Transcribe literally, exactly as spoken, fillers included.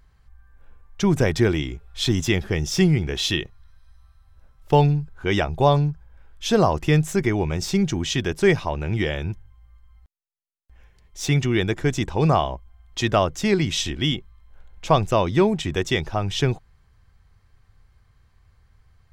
住在这里是一件很幸运的事。风和阳光是老天赐给我们新竹市的最好能源。新竹人的科技头脑知道借力使力，创造优质的健康生活。